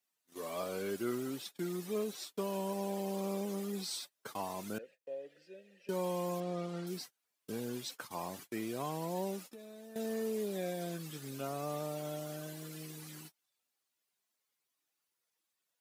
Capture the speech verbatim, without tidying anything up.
Riders to the stars, comet eggs in jars. There's coffee all day and night.